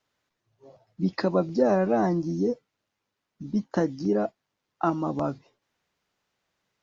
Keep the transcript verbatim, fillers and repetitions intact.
bikaba byararangiye bitagira amababi